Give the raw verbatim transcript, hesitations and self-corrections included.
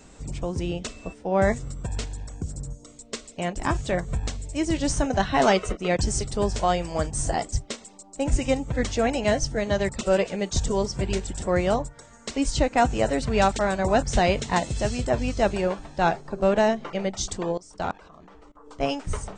Control Z before and after. These are just some of the highlights of the Artistic Tools Volume one set. Thanks again for joining us for another Kubota Image Tools video tutorial. Please check out the others we offer on our website at w w w dot kubota image tools dot com. Thanks!